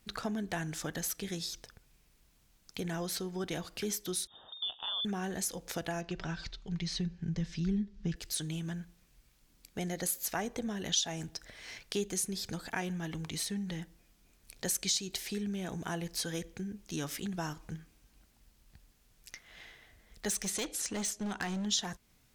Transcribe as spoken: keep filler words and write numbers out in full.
und kommen dann vor das Gericht. Genauso wurde auch Christus einmal als Opfer dargebracht, um die Sünden der vielen wegzunehmen. Wenn er das zweite Mal erscheint, geht es nicht noch einmal um die Sünde. Das geschieht vielmehr, um alle zu retten, die auf ihn warten. Das Gesetz lässt nur einen Schatten